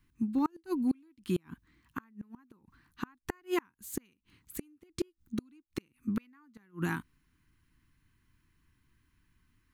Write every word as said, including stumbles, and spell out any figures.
ᱵᱚᱞ ᱫᱚ ᱜᱩᱞᱟᱹᱴ ᱜᱮᱭᱟ ᱟᱨ ᱱᱚᱣᱟ ᱫᱚ ᱦᱟᱨᱛᱟ ᱨᱮᱭᱟᱜ ᱥᱮ ᱥᱤᱱᱛᱷᱮᱴᱤᱠ ᱫᱩᱨᱤᱵᱽ ᱛᱮ ᱵᱮᱱᱟᱣ ᱡᱟᱹᱨᱩᱲᱟ᱾